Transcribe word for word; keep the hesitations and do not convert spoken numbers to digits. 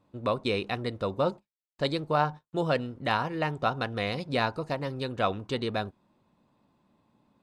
bảo vệ an ninh Tổ quốc. Thời gian qua, mô hình đã lan tỏa mạnh mẽ và có khả năng nhân rộng trên địa bàn.